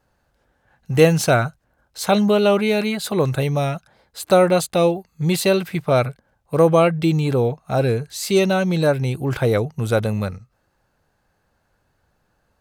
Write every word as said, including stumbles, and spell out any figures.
डेन्सआ सानबोलावरियारि सलन्थायमा स्टारडास्टआव Michelle फिफार, Robert D नीर' आरो Siena मिलारनि उल्थायाव नुजादोंमोन।